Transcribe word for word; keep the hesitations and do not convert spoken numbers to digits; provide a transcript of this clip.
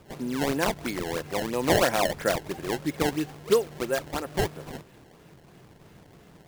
may not be your airplane, no matter how attractive it is, because it's built for that kind of purpose.